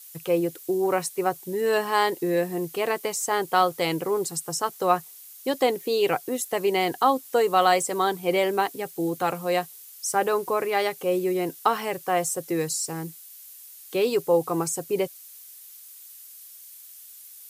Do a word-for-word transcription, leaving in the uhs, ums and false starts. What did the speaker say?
Keijut uurastivat myöhään yöhön kerätessään talteen runsasta satoa, joten Fiira ystävineen auttoi valaisemaan hedelmä- ja puutarhoja sadonkorjaaja Keijujen ahertaessa työssään. Keijupoukamassa pidettiin